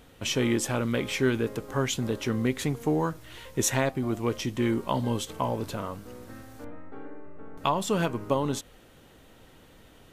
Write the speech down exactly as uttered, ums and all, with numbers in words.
I'll show you is how to make sure that the person that you're mixing for is happy with what you do almost all the time. I also have a bonus